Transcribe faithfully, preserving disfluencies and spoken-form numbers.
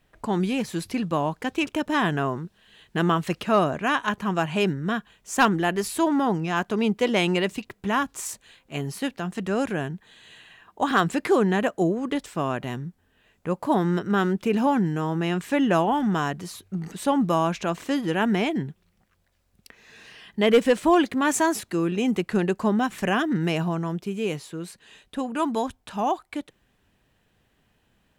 kom Jesus tillbaka till Kapernaum. När man fick höra att han var hemma samlades så många att de inte längre fick plats ens utanför dörren. Och han förkunnade ordet för dem. Då kom man till honom med en förlamad som bars av fyra män. När de för folkmassans skull inte kunde komma fram med honom till Jesus tog de bort taket